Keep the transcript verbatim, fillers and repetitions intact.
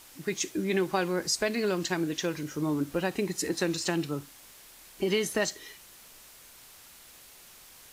which, you know, while we're spending a long time with the children for a moment, but I think it's, it's understandable, it is that